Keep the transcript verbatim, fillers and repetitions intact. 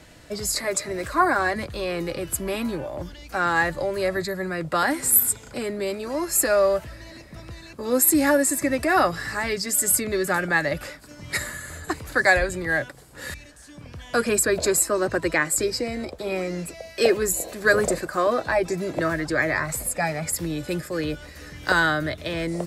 I just tried turning the car on and it's manual. Uh, I've only ever driven my bus in manual, so we'll see how this is gonna go. I just assumed it was automatic. I forgot I was in Europe. Okay, so I just filled up at the gas station and it was really difficult. I didn't know how to do it. I had to ask this guy next to me, thankfully. Um, and